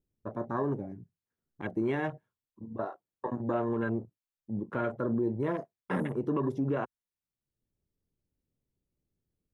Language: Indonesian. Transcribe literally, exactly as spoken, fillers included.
berapa tahun kan. Artinya ba- pembangunan karakter build-nya itu bagus juga.